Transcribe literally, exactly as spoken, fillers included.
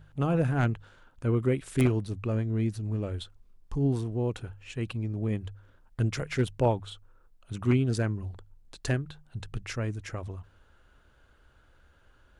On either hand there were great fields of blowing reeds and willows, pools of water shaking in the wind, and treacherous bogs, as green as emerald, to tempt and to betray the traveller.